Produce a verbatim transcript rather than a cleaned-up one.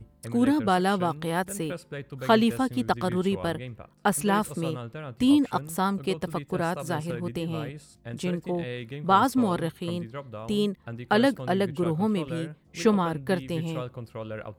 कूरा बाला वाक़यात से खलीफा की तक़र्रुरी पर असलाफ़ में तीन अक़साम के तफ़क्कुरात ज़ाहिर होते हैं, जिनको बाज़ मौर्रिख़ीन तीन अलग अलग ग्रोहों में भी शुमार करते हैं।